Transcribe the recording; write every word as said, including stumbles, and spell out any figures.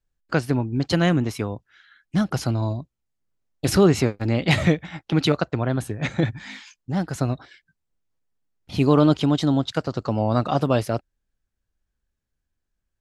活でもめっちゃ悩むんですよ。なんかその、いやそうですよね。気持ち分かってもらえますなんかその、日頃の気持ちの持ち方とかも、なんかアドバイスあっ